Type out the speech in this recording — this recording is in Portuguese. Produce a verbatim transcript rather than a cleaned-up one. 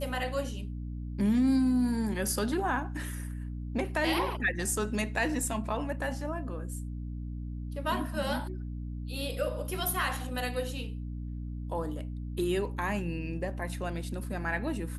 é Maragogi. Hum, eu sou de lá. Metade, É, metade. Eu sou metade de São Paulo, metade de Alagoas. que bacana. Uhum. E o, o que você acha de Maragogi? Olha, eu ainda, particularmente, não fui a Maragogi. Eu